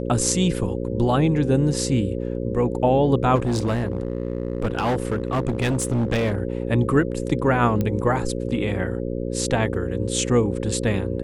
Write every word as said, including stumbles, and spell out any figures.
A sea-folk, blinder than the sea, broke all about his land. But Alfred up against them bare, and gripped the ground and grasped the air, staggered and strove to stand.